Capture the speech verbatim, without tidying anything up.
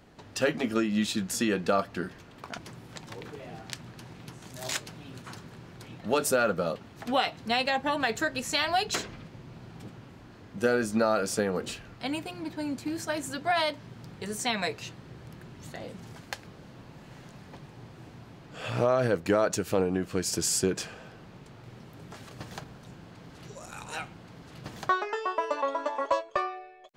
Technically, you should see a doctor. What's that about? What? Now you got a problem with my turkey sandwich? That is not a sandwich. Anything between two slices of bread is a sandwich. Say it. I have got to find a new place to sit.